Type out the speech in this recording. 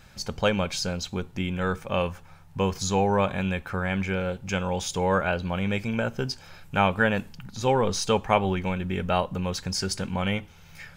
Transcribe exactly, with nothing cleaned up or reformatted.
to play much since with the nerf of both Zulrah and the Karamja General Store as money-making methods. Now, granted, Zulrah is still probably going to be about the most consistent money,